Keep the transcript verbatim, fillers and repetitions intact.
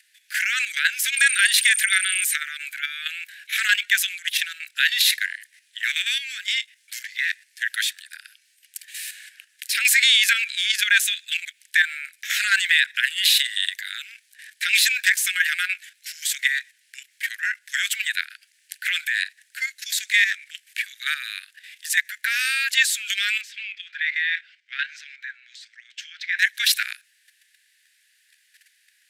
그런 완성된 안식에 들어가는 사람들은 하나님께서 누리시는 안식을 영원히 누리게 될 것입니다. 창세기 이 장 이 절에서 언급된 하나님의 안식은 당신 백성을 향한 구속의 목표를 보여줍니다. 그런데 그 구속의 목표가 이제 끝까지 순종한 성도들에게 완성된 모습으로 주어지게 될 것이다.